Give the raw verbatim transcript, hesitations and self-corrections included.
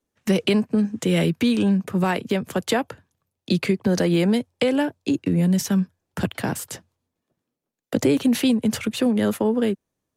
Hvad enten det er i bilen på vej hjem fra job, i køkkenet derhjemme eller i ørerne som podcast. Og det er ikke en fin introduktion, jeg havde forberedt.